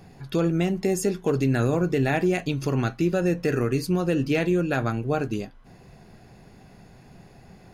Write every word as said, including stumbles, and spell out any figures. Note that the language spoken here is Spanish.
Actualmente es el coordinador del área informativa de terrorismo del diario La Vanguardia.